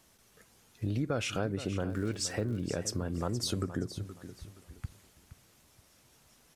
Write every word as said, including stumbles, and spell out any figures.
Lieber schreibe ich in mein blödes Handy, als meinen Mann zu beglücken.